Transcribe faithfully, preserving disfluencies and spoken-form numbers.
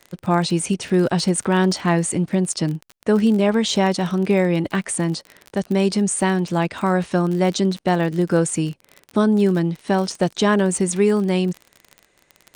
the parties he threw at his grand house in Princeton, though he never shed a Hungarian accent that made him sound like horror film legend Bela Lugosi. Von Neumann felt that Janos, his real name,